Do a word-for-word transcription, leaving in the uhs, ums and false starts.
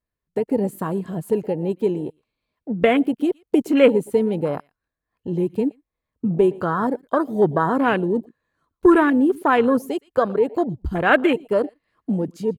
تک رسائی حاصل کرنے کے لیے بینک کے پچھلے حصے میں گیا، لیکن بیکار اور غبار آلود پرانی فائلوں سے کمرے کو بھرا دیکھ کر مجھے